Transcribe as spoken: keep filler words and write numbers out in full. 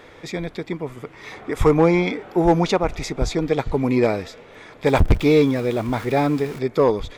En este tiempo fue, fue muy, hubo mucha participación de las comunidades, de las pequeñas, de las más grandes, de todos.